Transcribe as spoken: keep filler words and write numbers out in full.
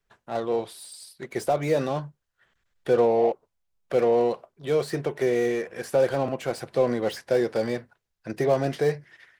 a los que está bien, ¿no? Pero, pero yo siento que está dejando mucho al sector universitario también. Antiguamente